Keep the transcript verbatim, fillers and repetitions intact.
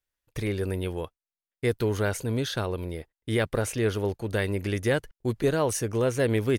трели на него. Это ужасно мешало мне. Я прослеживал, куда они глядят, упирался глазами в эти